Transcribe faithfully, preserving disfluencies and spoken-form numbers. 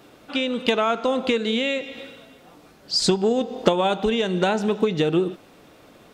कि इन क़िराअतों के लिए सबूत तवातुरी अंदाज में कोई जरूर